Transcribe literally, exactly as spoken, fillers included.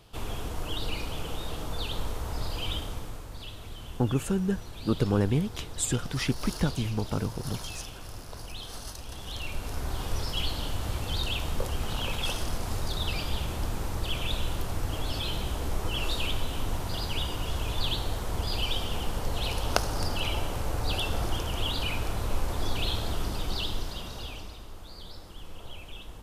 Anglophone, notamment l'Amérique, sera touchée plus tardivement par le romantisme.